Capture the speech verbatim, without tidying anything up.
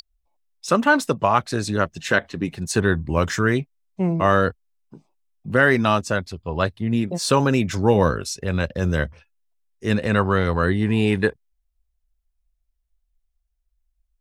sometimes the boxes you have to check to be considered luxury mm. are very nonsensical. Like you need yeah. so many drawers in a, in there, in, in a room, or you need